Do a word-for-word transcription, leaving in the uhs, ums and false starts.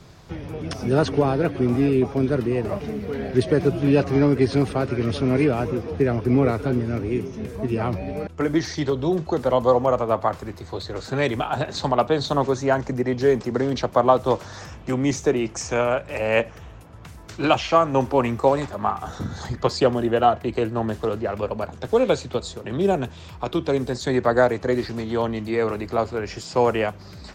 della squadra, quindi può andare bene rispetto a tutti gli altri nomi che si sono fatti che non sono arrivati. Speriamo che Morata almeno arrivi, vediamo. Plebiscito dunque per Alvaro Morata da parte dei tifosi rossoneri, ma insomma la pensano così anche i dirigenti. Ibrahimovic ci ha parlato di un mister X e lasciando un po' un'incognita, ma possiamo rivelarvi che il nome è quello di Alvaro Morata. Qual è la situazione? Il Milan ha tutta l'intenzione di pagare i tredici milioni di euro di clausola rescissoria